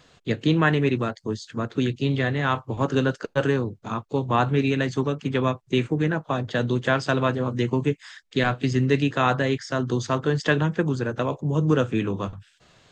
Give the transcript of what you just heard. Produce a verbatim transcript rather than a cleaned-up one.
यकीन माने मेरी बात को, इस बात को यकीन जाने, आप बहुत गलत कर रहे हो। आपको बाद में रियलाइज होगा कि जब आप देखोगे ना, पाँच चार दो चार साल बाद जब आप देखोगे कि आपकी जिंदगी का आधा एक साल दो साल तो इंस्टाग्राम पे गुजरा, तब आपको बहुत बुरा फील होगा।